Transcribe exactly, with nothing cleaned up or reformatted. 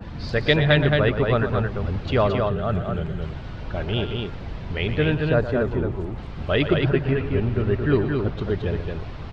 Second hand bike కొనడం మంచి ఆలోచన అనుకున్నాను, కానీ మెయింటెనెన్స్ ఛార్జీలకు బైక్ ధరకి రెండు రెట్లు ఖర్చు పెట్టాను.